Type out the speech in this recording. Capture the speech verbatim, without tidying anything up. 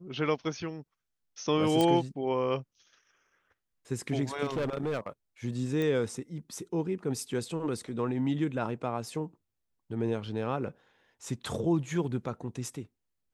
j'ai l'impression. cent Bah, c'est ce que euros je, pour, euh, c'est ce que pour j'expliquais à rien. ma mère. Je lui disais, euh, c'est hip- c'est horrible comme situation parce que dans les milieux de la réparation, de manière générale, c'est trop dur de pas contester.